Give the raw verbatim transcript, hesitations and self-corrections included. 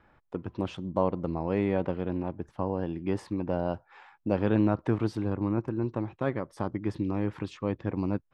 بتنشط الدورة الدموية، ده غير انها بتفوق الجسم، ده ده غير انها بتفرز الهرمونات اللي انت محتاجها، بتساعد الجسم ان هو يفرز شوية هرمونات